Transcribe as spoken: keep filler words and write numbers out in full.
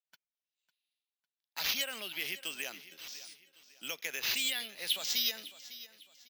Así eran los viejitos de antes. Lo que decían, eso hacían.